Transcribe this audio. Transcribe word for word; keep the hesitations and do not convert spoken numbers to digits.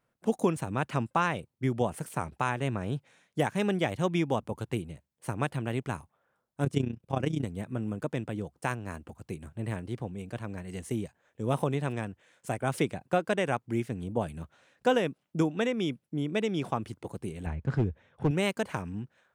พวกคุณสามารถทำป้ายบิลบอร์ดสักสามป้ายได้ไหมอยากให้มันใหญ่เท่าบิลบอร์ดปกติเนี่ยสามารถทำได้หรือเปล่าเอาจริงพอได้ยินอย่างเงี้ยมันมันก็เป็นประโยคจ้างงานปกติเนาะในฐานะที่ผมเองก็ทำงานเอเจนซี่อ่ะหรือว่าคนที่ทำงานสายกราฟิกอ่ะก็ก็ได้รับบรีฟอย่างนี้บ่อยเนาะก็เลยดูไม่ได้มีมีไม่ได้มีความผิดปกติอะไรก็คือคุณแม่ก็ถาม